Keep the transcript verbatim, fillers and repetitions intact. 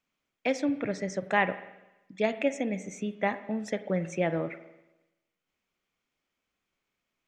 Es un proceso caro, ya que se necesita un secuenciador.